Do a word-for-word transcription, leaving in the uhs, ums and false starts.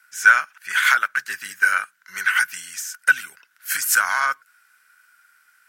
في حلقة جديدة من حديث اليوم. في الساعات